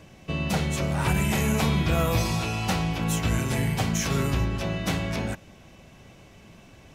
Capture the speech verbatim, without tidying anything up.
So how do you know it's really true?